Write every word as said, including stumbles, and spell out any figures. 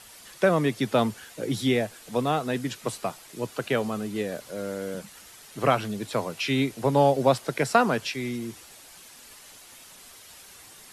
темам, які там є, вона найбільш проста. От таке у мене є е, враження від цього. Чи воно у вас таке саме, чи...